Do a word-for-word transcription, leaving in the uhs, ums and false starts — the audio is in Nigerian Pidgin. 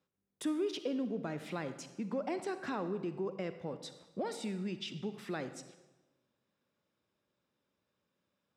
To reach Enugu by flight, you go enter car wey dey go airport. Once you reach, book flight.